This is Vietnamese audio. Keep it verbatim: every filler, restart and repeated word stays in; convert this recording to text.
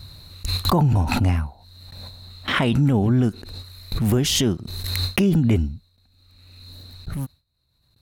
con ngọt ngào, hãy nỗ lực với sự kiên định.